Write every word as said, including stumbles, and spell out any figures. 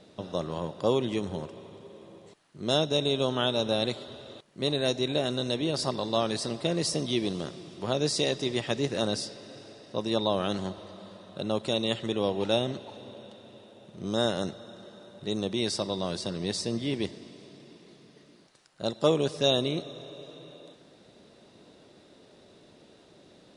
أفضل وهو قول الجمهور. ما دليلهم على ذلك؟ من الأدلة أن النبي صلى الله عليه وسلم كان يستنجي بالماء، وهذا سيأتي في حديث أنس رضي الله عنه أنه كان يحمل غلام ماء للنبي صلى الله عليه وسلم يستنجي به. القول الثاني